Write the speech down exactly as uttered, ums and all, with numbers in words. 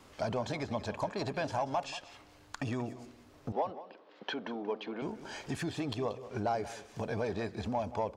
I don't think it's not that complicated. It depends how much you want to do what you do. If you think your life, whatever it is, is more important